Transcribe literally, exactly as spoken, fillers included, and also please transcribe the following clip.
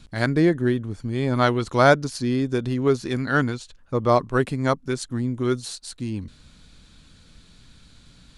Andy agreed with me, and I was glad to see that he was in earnest about breaking up this green goods scheme.